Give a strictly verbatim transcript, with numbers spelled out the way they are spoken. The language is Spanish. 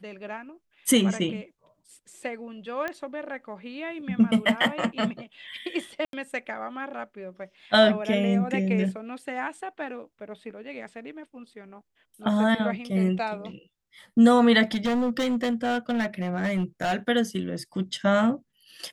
del grano, sí, para sí. que, según yo, eso me recogía y me maduraba y, y, me, y se me secaba más rápido. Pues ahora okay, leo entiendo. de que eso no se hace, pero, pero sí lo llegué a hacer y me funcionó. No ah, sé si lo has okay, intentado. Entiendo. No, mira que yo nunca he intentado con la crema dental, pero sí lo he escuchado.